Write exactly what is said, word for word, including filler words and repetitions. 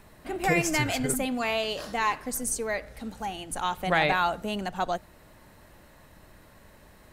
Comparing Kristen them in the same way that Kristen Stewart complains often right. about being in the public